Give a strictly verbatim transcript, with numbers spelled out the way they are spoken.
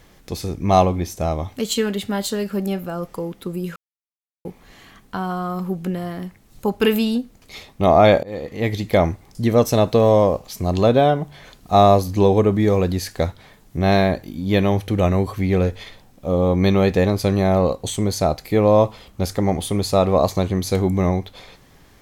To se málo kdy stává. Většinou, když má člověk hodně velkou tu výhovu a hubne poprví. No a jak říkám, dívat se na to s nadhledem a z dlouhodobého hlediska, ne jenom v tu danou chvíli. Minulý týden jsem měl osmdesát kilo, dneska mám osmdesát dva a snažím se hubnout.